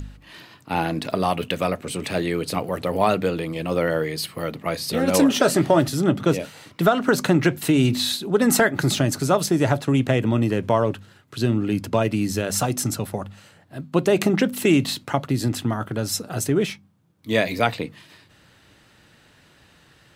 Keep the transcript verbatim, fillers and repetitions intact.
And a lot of developers will tell you it's not worth their while building in other areas where the prices yeah, are lower. It's an interesting point, isn't it? Because yeah. developers can drip feed within certain constraints, because obviously they have to repay the money they borrowed, presumably to buy these uh, sites and so forth. Uh, but they can drip feed properties into the market as, as they wish. Yeah, exactly.